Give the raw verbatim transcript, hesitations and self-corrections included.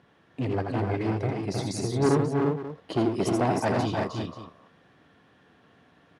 en la camioneta, estoy seguro que está allí.